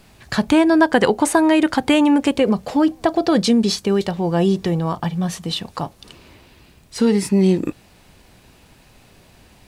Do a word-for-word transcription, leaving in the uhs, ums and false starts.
家庭の中でお子さんがいる家庭に向けて、まあ、こういったことを準備しておいた方がいいというのはありますでしょうか？そうですね。